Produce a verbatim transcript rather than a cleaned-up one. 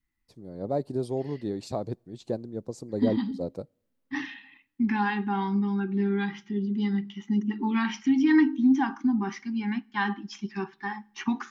Etmiyor ya. Belki de zorlu diye hitap etmiyor. Hiç kendim yapasım da gelmiyor zaten. Galiba ondan olabilir, uğraştırıcı bir yemek kesinlikle. Uğraştırıcı yemek deyince aklıma başka bir yemek geldi: içli köfte. Çok